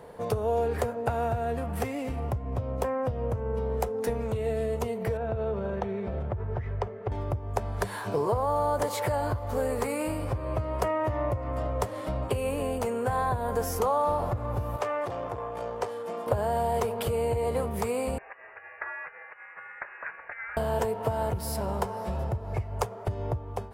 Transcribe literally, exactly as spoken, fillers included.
Только о любви ты мне не говори. Лодочка, плыви, и не надо слов по реке любви. Старый парусок.